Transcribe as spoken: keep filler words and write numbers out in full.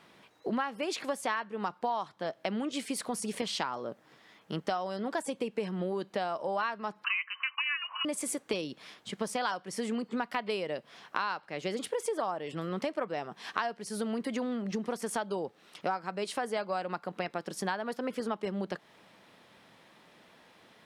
Uma vez que você abre uma porta, é muito difícil conseguir fechá-la. Então, eu nunca aceitei permuta ou ah, uma... necessitei. Tipo, sei lá, eu preciso muito de uma cadeira. Ah, porque às vezes a gente precisa horas, não, não tem problema. Ah, eu preciso muito de um, de um processador. Eu acabei de fazer agora uma campanha patrocinada, mas também fiz uma permuta